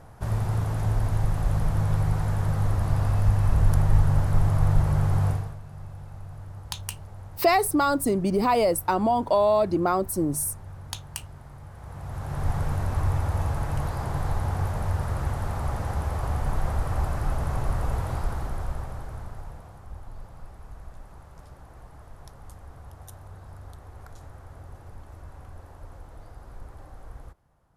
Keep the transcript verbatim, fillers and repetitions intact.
First mountain be the highest among all the mountains.